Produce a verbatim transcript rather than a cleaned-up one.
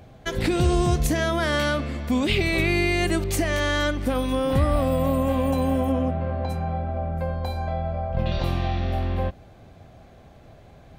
Aku tahu hidup tanpamu.